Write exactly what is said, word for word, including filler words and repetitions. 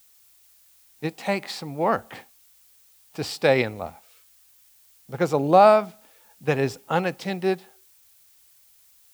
It takes some work to stay in love. Because a love that is unattended